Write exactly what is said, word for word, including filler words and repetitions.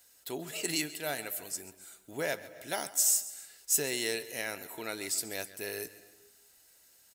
tog i Ukraina från sin webbplats, säger en journalist som heter